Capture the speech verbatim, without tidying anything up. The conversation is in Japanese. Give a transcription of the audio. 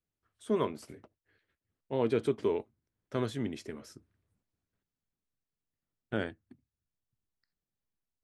そうなんですね。ああ、じゃあちょっと楽しみにしてます。はい。